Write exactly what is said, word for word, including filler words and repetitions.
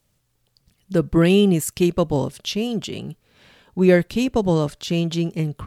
The brain is capable of changing. We are capable of changing and